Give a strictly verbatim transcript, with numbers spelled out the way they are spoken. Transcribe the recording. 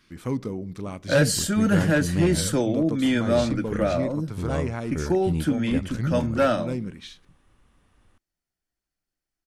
foto om te laten zien. As soon as he saw me among the crowd, he called to me to come down.